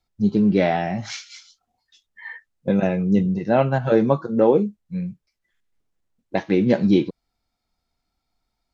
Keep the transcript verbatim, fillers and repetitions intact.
như chân gà ấy. Nên là nhìn thì nó, nó hơi mất cân đối. Ừ. Đặc điểm nhận diện